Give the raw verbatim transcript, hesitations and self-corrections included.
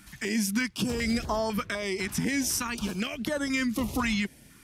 is the king of A. It's his site. You're not getting in for free.